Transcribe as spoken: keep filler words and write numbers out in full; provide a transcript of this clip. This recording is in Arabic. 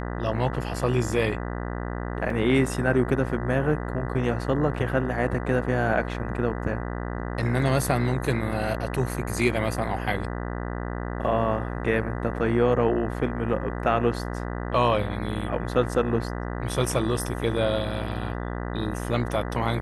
لو موقف حصل لي ازاي؟ يعني ايه سيناريو كده في دماغك ممكن يحصل لك يخلي حياتك كده فيها اكشن كده وبتاع؟ ان انا مثلا ممكن اتوه في جزيرة مثلا او حاجة. اه جامد، ده طيارة وفيلم لو- بتاع لوست اه يعني او مسلسل لوست. مسلسل لوست كده، الافلام بتاعت توم هانكس